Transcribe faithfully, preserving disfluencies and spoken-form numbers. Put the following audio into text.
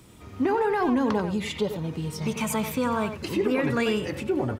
No, no, no, no, no. You should definitely be his name. Because I feel like, weirdly... Like, if you don't want to